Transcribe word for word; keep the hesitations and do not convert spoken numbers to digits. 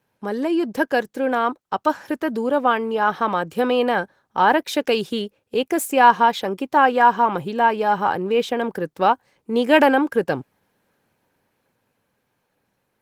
मल्लयुद्धकर्तॄणाम् अपहृतदूरवाण्याः माध्यमेन आरक्षकैः एकस्याः शङ्कितायाः महिलायाः अन्वेषणं कृत्वा निगडनं कृतम्।